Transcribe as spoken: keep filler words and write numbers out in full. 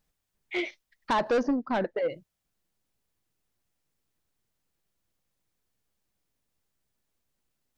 हाथों से उखाड़ते हैं।